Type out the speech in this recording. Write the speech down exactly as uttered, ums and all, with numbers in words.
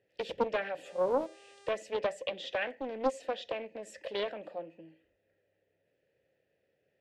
Ich bin daher froh, dass wir das entstandene Missverständnis klären konnten.